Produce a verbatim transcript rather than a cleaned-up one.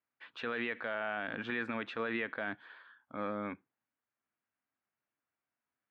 человека, Железного человека, э,